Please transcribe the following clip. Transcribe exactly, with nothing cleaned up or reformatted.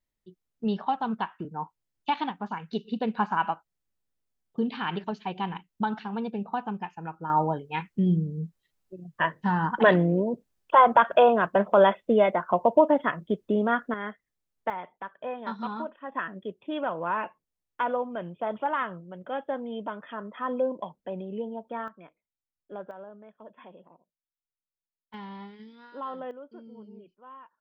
มีข้อจำกัดอยู่เนาะแค่ขนาดภาษาอังกฤษที่เป็นภาษาแบบพื้นฐานที่เขาใช้กันอะบางครั้งมันยังเป็นข้อจำกัดสำหรับเราอะไรเงี้ยอืมค่ะใช่เหมือนแฟนตักเองอ่ะเป็นคนรัสเซียแต่เขาก็พูดภาษาอังกฤษดีมากนะแต่ตักเองอ่ะก็อ่าฮะพูดภาษาอังกฤษที่แบบว่าอารมณ์เหมือนแฟนฝรั่งมันก็จะมีบางคำถ้าเริ่มออกไปในเรื่องยากๆเนี่ยเราจะเริ่มไม่เข้าใจแล้วอ่าเราเลยรู้อืสึกหงุดหงิดมว่า